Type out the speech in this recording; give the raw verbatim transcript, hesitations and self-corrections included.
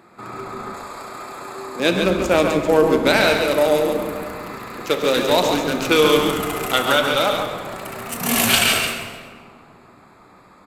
The engine doesn't sound too horribly bad at all, except that exhaust leak until I rev it up.